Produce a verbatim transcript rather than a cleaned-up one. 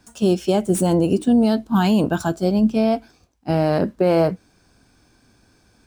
کیفیت زندگیتون میاد پایین، به خاطر اینکه به